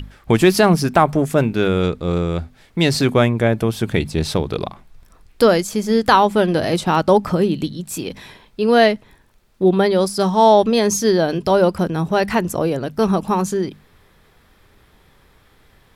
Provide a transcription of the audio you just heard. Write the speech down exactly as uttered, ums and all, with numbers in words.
我觉得这样子大部分的呃面试官应该都是可以接受的啦。对，其实大部分的 H R 都可以理解，因为我们有时候面试人都有可能会看走眼了，更何况是